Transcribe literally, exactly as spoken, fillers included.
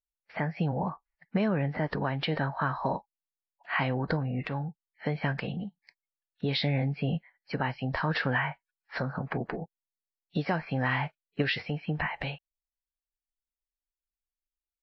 相信我，没有人在读完这段话后还无动于衷分享给你，夜深人静就把心掏出来缝缝补补，一觉醒来又是信心百倍。